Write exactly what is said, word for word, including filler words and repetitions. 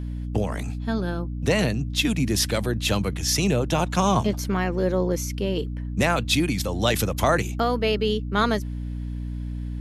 Boring. Hello. Then Judy discovered Chumba Casino dot com. It's my little escape. Now Judy's the life of the party. Oh, baby, mama's